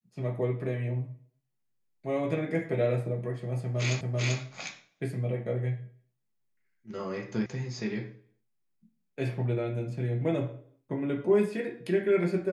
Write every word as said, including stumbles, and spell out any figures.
Se me acabó el premium. Bueno, voy a tener que esperar hasta la próxima semana, semana que se me recargue. No, esto, esto es en serio. Es completamente en serio. Bueno, como le puedo decir, quiero que le recete